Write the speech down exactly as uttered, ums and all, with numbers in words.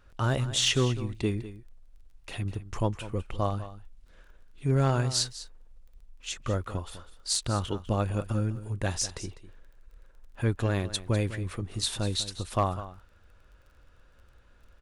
"I am sure you do," came the prompt reply. "Your eyes—" She broke off, startled by her own audacity, her glance wavering from his face to the fire.